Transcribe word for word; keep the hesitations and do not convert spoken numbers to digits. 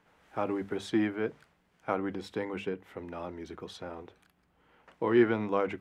How do we perceive it? How do we distinguish it from non-musical sound? Or even larger